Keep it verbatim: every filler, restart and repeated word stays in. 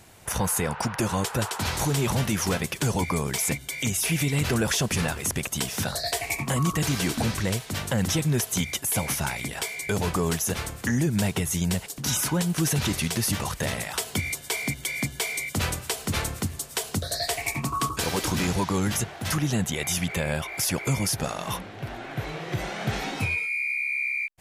Français en Coupe d'Europe, prenez rendez-vous avec Eurogoals et suivez-les dans leurs championnats respectifs. Un état des lieux complet, un diagnostic sans faille. Eurogoals, le magazine qui soigne vos inquiétudes de supporters. Retrouvez Eurogoals tous les lundis à dix-huit heures sur Eurosport.